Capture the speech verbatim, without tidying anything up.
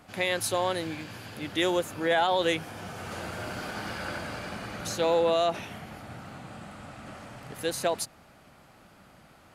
pants on and you, you deal with reality. So uh, if this helps